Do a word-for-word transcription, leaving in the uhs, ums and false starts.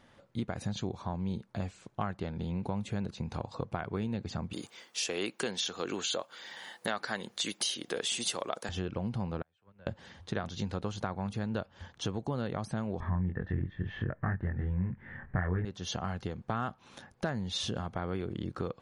一百三十五毫米 f 二点零 光圈的镜头和百威那个相比，谁更适合入手？那要看你具体的需求了。但是笼统的来说呢，这两支镜头都是大光圈的，只不过呢一百三十五毫米的这一支是 二点零， 百威那支是 二点八。但是啊，百威有一个